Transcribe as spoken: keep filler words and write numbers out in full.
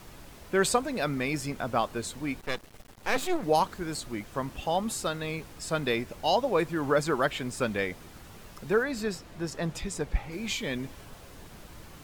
There's something amazing about this week that as you walk through this week from Palm Sunday, Sunday all the way through Resurrection Sunday, there is this, this anticipation